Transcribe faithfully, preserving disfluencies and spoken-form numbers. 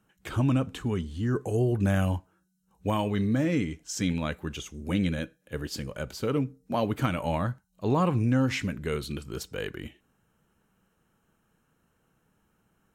coming up to a year old now. While we may seem like we're just winging it every single episode, and while we kind of are, a lot of nourishment goes into this baby.